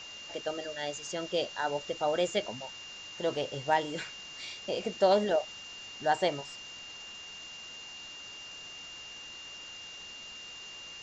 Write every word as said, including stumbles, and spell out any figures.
que tomen una decisión que a vos te favorece, como creo que es válido, que todos lo, lo hacemos.